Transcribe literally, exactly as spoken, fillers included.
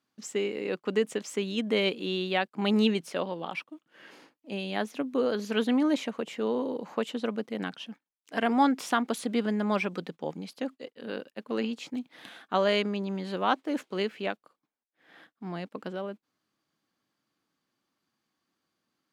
все, куди це все їде і як мені від цього важко. І я зробила, зрозуміла, що хочу, хочу зробити інакше. Ремонт сам по собі він не може бути повністю екологічний, але мінімізувати вплив, як ми показали